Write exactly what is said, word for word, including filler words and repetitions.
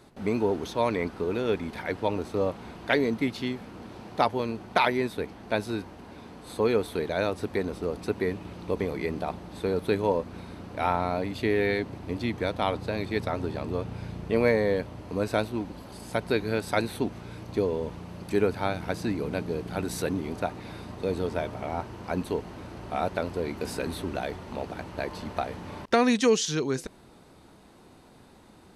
民国五十二年隔热里台风的时候，甘源地区大部分大淹水，但是所有水来到这边的时候，这边都没有淹到，所以最后啊，一些年纪比较大的这样一些长者讲说，因为我们杉树杉这棵杉树就觉得它还是有那个它的神灵在，所以说才把它安坐，把它当做一个神树来膜拜来祭拜。当地旧时为